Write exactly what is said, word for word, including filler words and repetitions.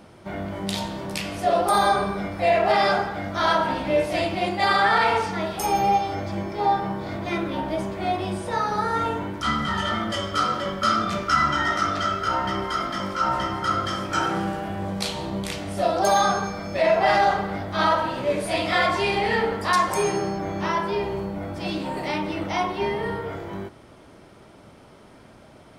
So long, farewell, auf Wiedersehen, good night. I hate to go and leave this pretty sign. So long, farewell, auf Wiedersehen, adieu, adieu, adieu to you and you and you.